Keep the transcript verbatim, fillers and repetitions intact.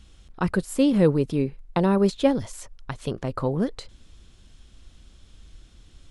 I could see her with you, and I was jealous, I think they call it.